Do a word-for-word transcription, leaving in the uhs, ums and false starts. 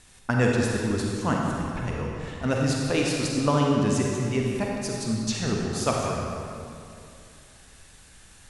I noticed that he was frightfully pale, and that his face was lined as if from the effects of some terrible suffering.